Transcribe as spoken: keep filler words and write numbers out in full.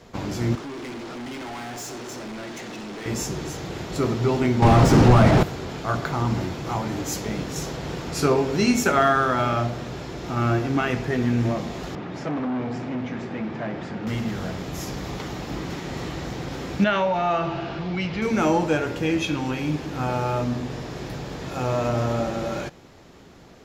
including amino acids and nitrogen bases. So the building blocks of life are common out in space. So these are, uh, uh, in my opinion, well, some of the most interesting types of meteorites. Now, uh, we do know that occasionally um, uh,